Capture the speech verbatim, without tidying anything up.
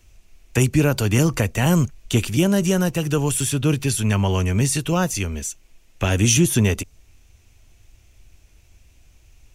Taip yra todėl, kad ten kiekvieną dieną tekdavo susidurti su nemaloniomis situacijomis. Pavyzdžiui, su netik...